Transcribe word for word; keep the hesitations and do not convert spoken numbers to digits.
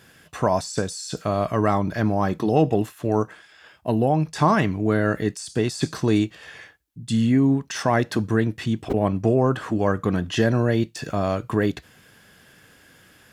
process uh, around M O I Global for a long time, where it's basically, do you try to bring people on board who are going to generate uh, great